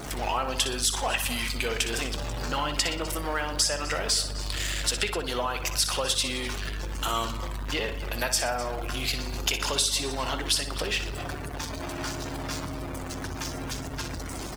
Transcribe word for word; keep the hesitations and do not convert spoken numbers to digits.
From what I went to, there's quite a few you can go to. I think there's nineteen of them around San Andreas. So pick one you like, it's close to you. Um, yeah, and that's how you can get closer to your one hundred percent completion.